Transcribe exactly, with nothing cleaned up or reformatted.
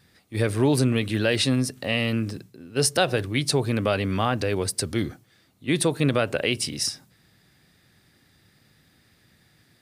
You have rules and regulations, and the stuff that we're talking about in my day was taboo. You're talking about the eighties.